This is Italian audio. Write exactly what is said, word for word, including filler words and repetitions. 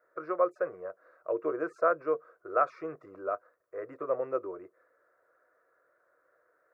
Sergio Valsania, autori del saggio La scintilla, edito da Mondadori.